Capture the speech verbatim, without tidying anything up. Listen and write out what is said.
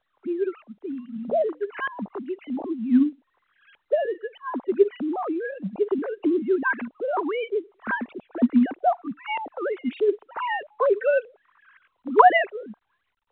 beautiful thing. That is enough to get to know you. That is enough to get to know you. To get to know you. You're not going to put away this time to strengthen yourself with past relationships, past breakups, whatever.